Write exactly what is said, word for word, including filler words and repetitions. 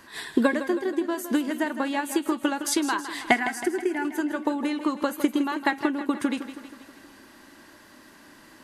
गणतन्त्र दिवस दुई हजार बयासी को उपलक्ष्यमा राष्ट्रपति रामचन्द्र पौडेलको उपस्थितिमा काठमाडौँको टुडी